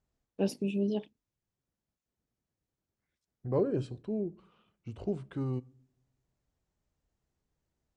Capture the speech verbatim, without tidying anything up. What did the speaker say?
Tu vois ce que je veux dire? Bah oui, et surtout, je trouve que